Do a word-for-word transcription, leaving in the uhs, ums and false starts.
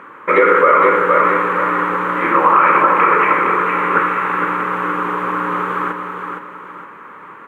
Get it well, get it well. You know I don't get you.